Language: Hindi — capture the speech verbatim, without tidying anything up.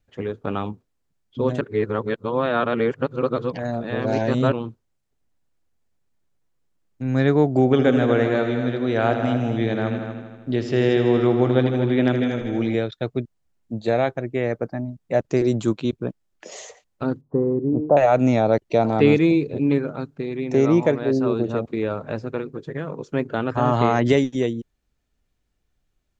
एक्चुअली उसका नाम सोच मैं रही थोड़ा तो यार लेट थोड़ा सा मैं भी क्या भाई, करूं। मेरे को गूगल करना पड़ेगा, अभी मेरे को याद नहीं मूवी का नाम। जैसे वो रोबोट वाली मूवी का नाम भी मैं भूल गया, उसका कुछ जरा करके है, पता नहीं, या तेरी झुकी पे, अ, तेरी उतना याद नहीं आ रहा क्या नाम है तेरी उसका। निगाह तेरी तेरी निगाहों में करके ऐसा ही कुछ उलझा है। पिया ऐसा करके कुछ है क्या उसमें एक गाना था ना हाँ हाँ, तेरी। यही यही।